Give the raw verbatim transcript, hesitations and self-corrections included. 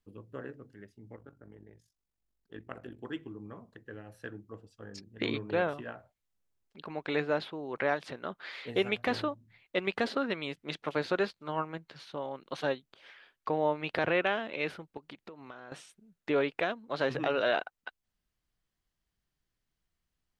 los doctores lo que les importa también es el parte del currículum, ¿no? Que te da ser un profesor en, en Sí, una claro. universidad. Como que les da su realce, ¿no? En mi caso, Exactamente. en mi caso de mis, mis profesores normalmente son, o sea, como mi carrera es un poquito más teórica, o sea, es, Ujú. habla-